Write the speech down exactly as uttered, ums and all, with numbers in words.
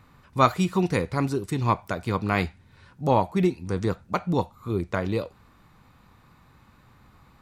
và khi không thể tham dự phiên họp tại kỳ họp này, bỏ quy định về việc bắt buộc gửi tài liệu